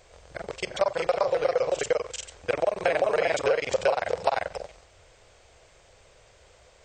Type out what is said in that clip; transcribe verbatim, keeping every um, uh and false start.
Now we keep talking about the Holy Ghost. Then one man, one man's ready to die.